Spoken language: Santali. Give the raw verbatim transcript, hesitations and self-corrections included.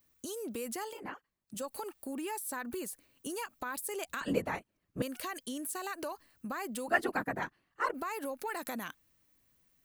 ᱤᱧ ᱵᱮᱡᱟᱨ ᱞᱮᱱᱟ ᱡᱚᱠᱷᱚᱱ ᱠᱩᱨᱤᱭᱟᱨ ᱥᱟᱨᱵᱷᱤᱥ ᱤᱧᱟᱹᱜ ᱯᱟᱨᱥᱮᱞᱮ ᱟᱫ ᱞᱮᱫᱟᱭ, ᱢᱮᱱᱠᱷᱟᱱ ᱤᱧ ᱥᱟᱞᱟᱜ ᱫᱚ ᱵᱟᱭ ᱡᱳᱜᱟᱡᱳᱜ ᱟᱠᱟᱫᱟ ᱟᱨ ᱵᱟᱭ ᱨᱚᱯᱚᱲ ᱟᱠᱟᱱᱟ ᱾